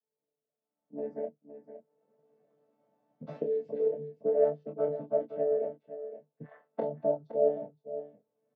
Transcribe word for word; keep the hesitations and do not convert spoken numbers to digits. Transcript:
Sí, sí, sí, era súper, súper chévere, chévere. Entonces,